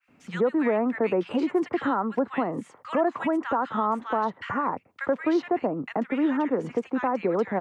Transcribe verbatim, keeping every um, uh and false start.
You'll be wearing for vacations to come with Quince. Go to quince dot com slash pack for free shipping and three hundred sixty-five day return.